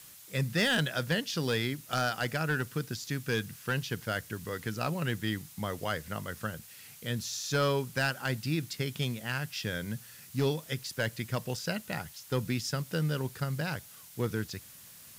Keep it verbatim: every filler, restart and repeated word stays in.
And then eventually uh, I got her to put the stupid Friendship Factor book because I wanted to be my wife, not my friend. And so that idea of taking action, you'll expect a couple setbacks. There'll be something that'll come back, whether it's a